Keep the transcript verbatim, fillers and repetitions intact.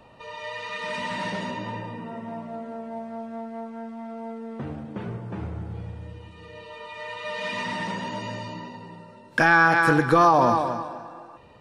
Katlgo